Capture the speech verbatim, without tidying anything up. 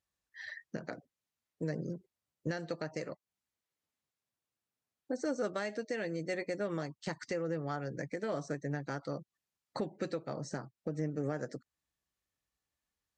なんか、何なんとかテロ。そうそう、バイトテロに似てるけど、まあ、客テロでもあるんだけど、そうやってなんかあと、コップとかをさ、こう全部わざと